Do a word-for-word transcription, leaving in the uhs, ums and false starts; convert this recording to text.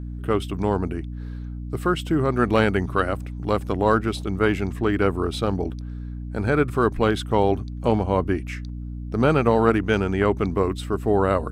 coast of Normandy. The first two hundred landing craft left the largest invasion fleet ever assembled and headed for a place called Omaha Beach. The men had already been in the open boats for four hours.